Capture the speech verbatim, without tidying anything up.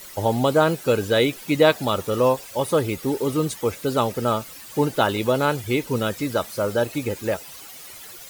अहमदान करझाईक कित्याक मारतलो असो हेतू अजून स्पश्ट जावंक ना, पूण तालिबानान हे खूनाची जापसालदारकी घेतल्या.